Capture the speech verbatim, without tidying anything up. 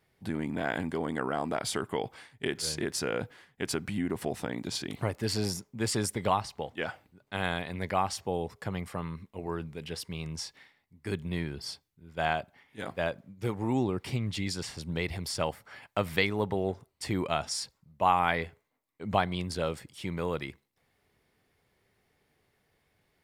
doing that and going around that circle. It's right. it's a it's a beautiful thing to see. Right. This is this is the gospel. Yeah. Uh, and the gospel coming from a word that just means good news. That yeah. that the ruler, King Jesus, has made himself available to us by by means of humility.